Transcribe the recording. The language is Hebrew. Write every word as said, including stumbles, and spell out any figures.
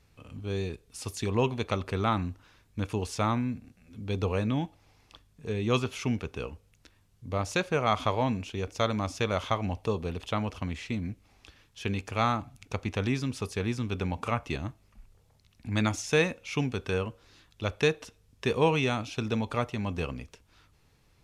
וסוציולוג וכלכלן מפורסם בדורנו, יוזף שומפטר. בספר האחרון שיצא למעשה לאחר מותו ב-אלף תשע מאות וחמישים, שנקרא קפיטליזם, סוציאליזם ודמוקרטיה, מנסה שומפטר לתת תיאוריה של דמוקרטיה מודרנית.